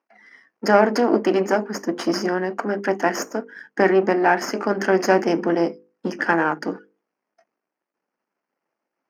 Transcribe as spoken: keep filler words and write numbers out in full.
Giorgio utilizzò questa uccisione come pretesto per ribellarsi contro il già debole il Khanato.